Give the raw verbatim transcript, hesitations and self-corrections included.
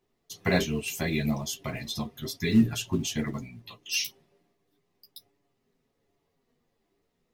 Els presos feien a les parets del castell es conserven tots.